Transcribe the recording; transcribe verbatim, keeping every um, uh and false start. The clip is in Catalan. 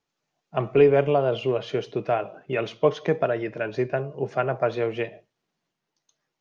En ple hivern la desolació és total, i els pocs que per allí transiten ho fan a pas lleuger.